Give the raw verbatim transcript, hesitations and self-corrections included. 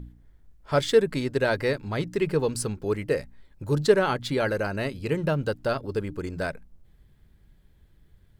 ஹர்ஷருக்கு எதிராக மைத்திரக வம்சம் போரிட குர்ஜரா ஆட்சியாளரான இரண்டாம் தத்தா உதவி புரிந்தார்.